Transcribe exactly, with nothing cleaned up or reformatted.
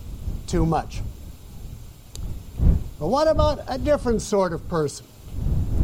too much. But what about a different sort of person?